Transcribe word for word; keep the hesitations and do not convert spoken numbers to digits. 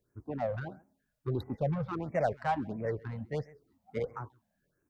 ¿Por qué la verdad? Donde escuchamos no solamente al alcalde y a diferentes eh,